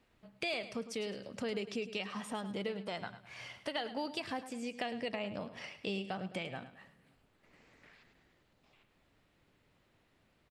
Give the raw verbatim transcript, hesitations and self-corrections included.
て途中トイレ休憩挟んでるみたいな。だから合計はちじかんぐらいの映画みたいな。